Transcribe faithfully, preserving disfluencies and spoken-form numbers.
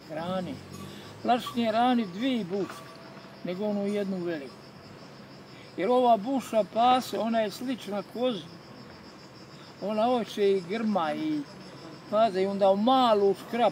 hrane. Lakše rani dvije buše, nego onu jednu veliku. Jer ova buša pase, ona je slična kozi. Ona hoće i grma i paze i onda u malu škrap